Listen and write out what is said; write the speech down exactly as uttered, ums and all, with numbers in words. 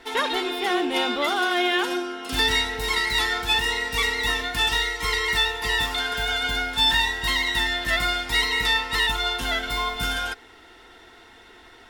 Жабинця не боя.